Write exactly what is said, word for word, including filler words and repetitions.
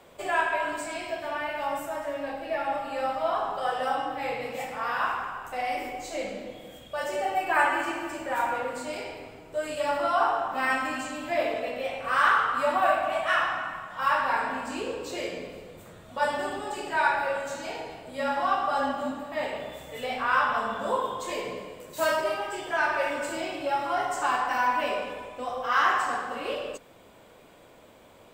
આપેલું છે તો તમારે કૌંસમાં જઈને લખી લેવાનું યહ કલમ હૈ એટલે કે આ પેન છે. પછી તમને ગાંધીજીનું ચિત્ર આપેલું છે તો યહ ગાંધીજી હૈ એટલે કે આ યહ એટલે આ આ ગાંધીજી છે. બંદૂકનું ચિત્ર આપેલું છે યહ બંદૂક હૈ એટલે આ બંદૂક છે. છત્રીનું ચિત્ર આપેલું છે યહ છાતા હૈ તો આ છત્રી